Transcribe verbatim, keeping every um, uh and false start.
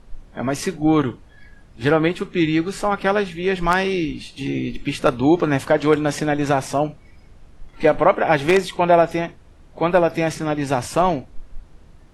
é mais seguro. Geralmente o perigo são aquelas vias mais de, de pista dupla, né? Ficar de olho na sinalização. Porque a própria, às vezes, quando ela tem, quando ela tem a sinalização,